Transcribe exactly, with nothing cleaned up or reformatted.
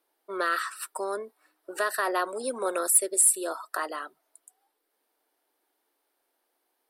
محو کن و قلموی مناسب سیاه قلم.